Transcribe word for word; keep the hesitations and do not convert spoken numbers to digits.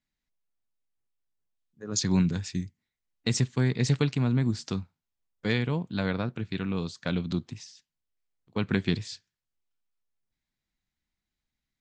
De la segunda, sí. Ese fue, ese fue el que más me gustó. Pero la verdad prefiero los Call of Duties. ¿Cuál prefieres?